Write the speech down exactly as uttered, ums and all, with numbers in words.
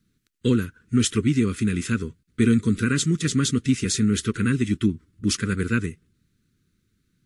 Hola, nuestro vídeo ha finalizado, pero encontrarás muchas más noticias en nuestro canal de YouTube, Buscada Verdade.